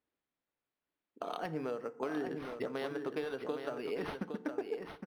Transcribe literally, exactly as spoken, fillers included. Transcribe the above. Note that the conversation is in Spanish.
Ay, ni me lo recuerdes. Ya mañana me toca ir a la escuela otra vez.